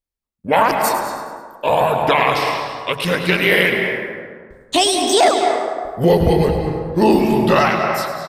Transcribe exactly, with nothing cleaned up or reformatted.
What? Oh gosh, I can't get in! Hey, you! What, what, what? Who's that?